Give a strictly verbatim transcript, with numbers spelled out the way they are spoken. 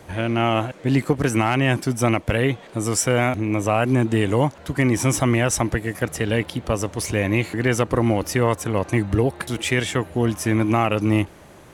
Na veliko priznanje tudi za naprej, za vse na zadnje delo. Tukaj nisem sam jaz, ampak je kar cela ekipa zaposlenih. Gre za promocijo celotnih blok v širši okolici mednarodni.